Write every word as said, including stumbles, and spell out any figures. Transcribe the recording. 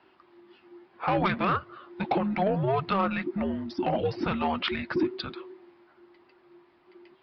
However, the condomodalic norms are also largely accepted.